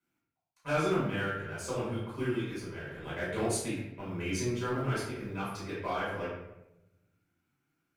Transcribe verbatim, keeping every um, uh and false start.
As an American, as someone who clearly is American, like, I don't speak amazing German, I speak enough to get by for, like